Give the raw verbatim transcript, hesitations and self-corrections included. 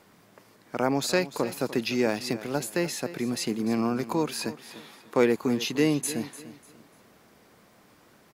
Ramo secco, la strategia è sempre la stessa, prima si eliminano le corse, poi le coincidenze.